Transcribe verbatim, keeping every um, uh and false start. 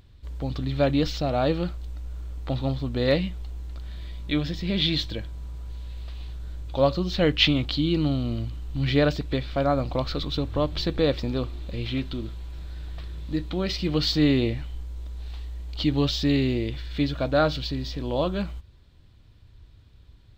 ponto livraria saraiva ponto com ponto br e você se registra. Coloca tudo certinho aqui, não, não gera C P F, faz nada não, coloca o seu, seu próprio C P F, entendeu? R G e tudo. Depois que você que você fez o cadastro, você se loga.